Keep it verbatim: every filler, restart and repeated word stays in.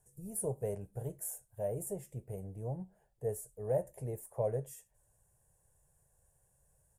Isobel Briggs Reisestipendium des Radcliffe College